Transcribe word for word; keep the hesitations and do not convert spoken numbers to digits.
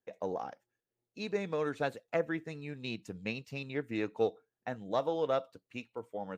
alive. eBay Motors has everything you need to maintain your vehicle and level it up to peak performance